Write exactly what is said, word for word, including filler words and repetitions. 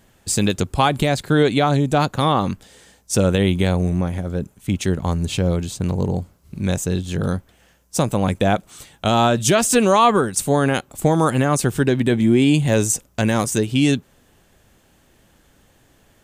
send it to podcast crew at yahoo dot com. So there you go. We might have it featured on the show, just in a little message or something like that. Uh, Justin Roberts, for an, former announcer for W W E, has announced that he